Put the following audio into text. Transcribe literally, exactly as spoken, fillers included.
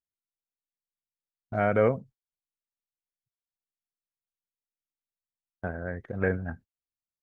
Ờ, đúng. Trời ơi, cận lên à.